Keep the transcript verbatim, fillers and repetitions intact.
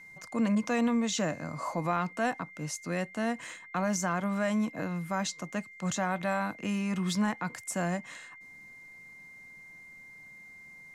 Není to jenom, že chováte a pěstujete, ale zároveň váš statek pořádá i různé akce.